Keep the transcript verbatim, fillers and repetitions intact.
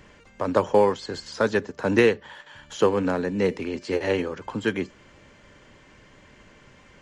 Panda horse sajate tande sobonale ne dige jeyo kunzugi